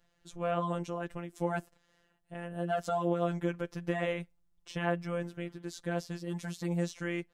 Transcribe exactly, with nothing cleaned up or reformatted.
as well on July twenty-fourth. And, and that's all well and good, but today Chad joins me to discuss his interesting history